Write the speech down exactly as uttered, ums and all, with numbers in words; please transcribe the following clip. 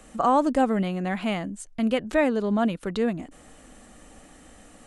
all the governing in their hands and get very little money for doing it.